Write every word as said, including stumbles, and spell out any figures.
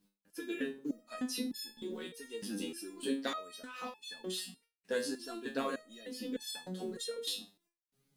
这个人误判情势，以为这件事情似乎对大卫是好消息，但事实上对大卫依然是一个伤痛的消息。